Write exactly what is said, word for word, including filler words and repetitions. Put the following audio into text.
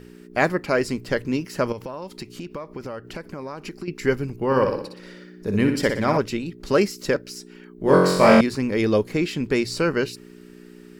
Advertising techniques have evolved to keep up with our technologically driven world. The new technology, Place Tips, works by using a location-based service